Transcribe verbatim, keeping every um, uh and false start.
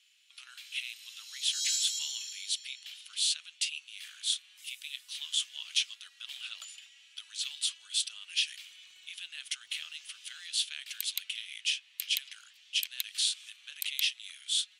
came when the researchers followed these people for seventeen years, keeping a close watch on their mental health. The results were astonishing. Even after accounting for various factors like age, gender, genetics, and medication use,